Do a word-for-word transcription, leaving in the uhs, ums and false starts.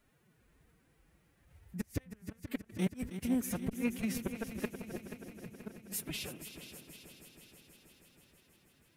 Anything separately special.